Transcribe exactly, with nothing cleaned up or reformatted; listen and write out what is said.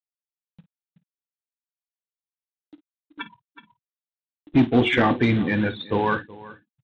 People shopping in a store.